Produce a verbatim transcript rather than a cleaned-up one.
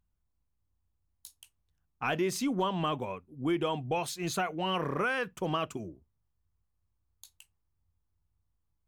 I dey see one maggot wey don burst inside one red tomato.